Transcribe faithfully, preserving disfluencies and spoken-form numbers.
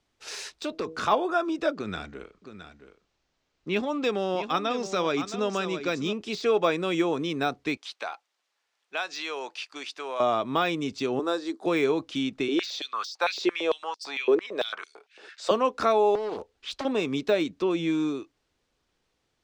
ちょっと顔が見たくなる。日本でもアナウンサーはいつの間にか人気商売のようになってきた。ラジオを聞く人は毎日同じ声を聞いて一種の親しみを持つようになる。その顔を一目見たいという